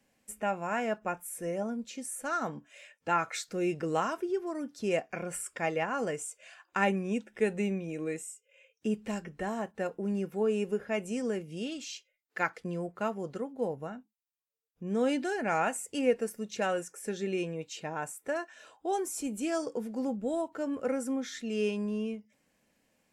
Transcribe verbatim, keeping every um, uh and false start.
вставая по целым часам, так что игла в его руке раскалялась, а нитка дымилась. И тогда-то у него и выходила вещь, как ни у кого другого. Но иной раз, и это случалось, к сожалению, часто, он сидел в глубоком размышлении,